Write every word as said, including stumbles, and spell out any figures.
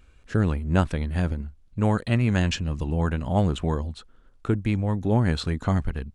Surely nothing in heaven, nor any mansion of the Lord in all his worlds, could be more gloriously carpeted.